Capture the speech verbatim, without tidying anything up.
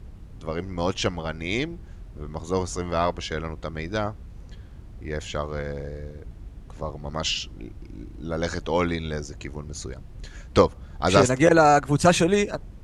דברים מאוד שמרניים, ובמחזור עשרים וארבע שיהיה לנו את המידע, יהיה אפשר uh, כבר ממש ללכת all in לאיזה כיוון מסוים. טוב, אז... כשנגיע אז... לקבוצה שלי,